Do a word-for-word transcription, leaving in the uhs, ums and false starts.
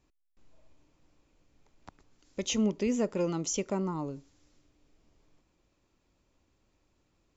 почему ты закрыл нам все каналы